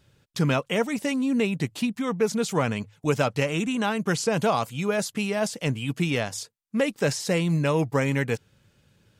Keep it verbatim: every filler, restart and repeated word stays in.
to mail everything you need to keep your business running with up to eighty-nine percent off U S P S and U P S. Make the same no-brainer decision.